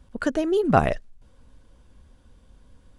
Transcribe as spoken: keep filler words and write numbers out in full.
What could they mean by it?